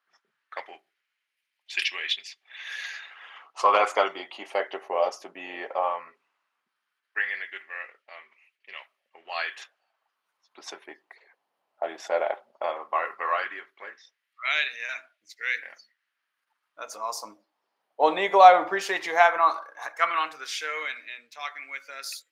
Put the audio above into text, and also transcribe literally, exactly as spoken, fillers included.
couple situations. So that's got to be a key factor for us to be um, bringing a good, um, you know, a wide, specific, how do you say that, uh, variety of plays. Right, yeah, that's great. Yeah. That's awesome. Well, Nikolai, we appreciate you having on coming onto the show and, and talking with us.